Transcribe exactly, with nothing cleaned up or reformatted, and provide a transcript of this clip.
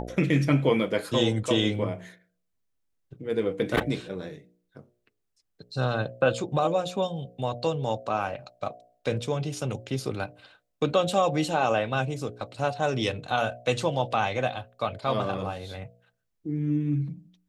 เน้นช่างกลแต่จเข้าริงจเข้าริง ดีกว่าไม่ได้แบบเป็นเทคนิคอะไรครับใช่แต่ชุบาสว่าช่วงมต้นมปลายอ่ะแบบเป็นช่วงที่สนุกที่สุดละคุณต้นชอบวิชาอะไรมากที่สุดครับถ้าถ้าเรียนอ่าเป็นช่วงมปลายก็ได้อ่ะก่อนเอ่เข้ามหาลัยอ อะไรเงี้ยอืม